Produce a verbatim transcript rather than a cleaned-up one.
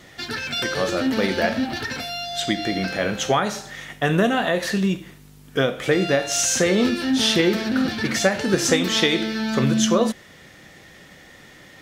because I play that sweep picking pattern twice, and then I actually uh, play that same shape, exactly the same shape from the twelfth.